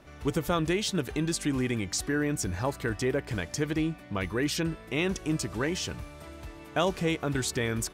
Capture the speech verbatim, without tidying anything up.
With a foundation of industry-leading experience in healthcare data connectivity, migration, and integration, L K understands